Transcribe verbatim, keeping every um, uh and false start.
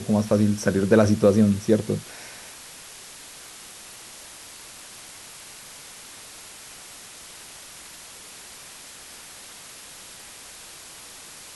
poco más fácil salir de la situación, ¿cierto?